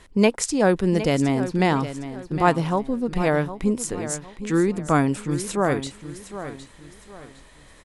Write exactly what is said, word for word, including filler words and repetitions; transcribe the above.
Next he opened the dead man's mouth, and by the help of a pair of pincers drew the bone from his throat.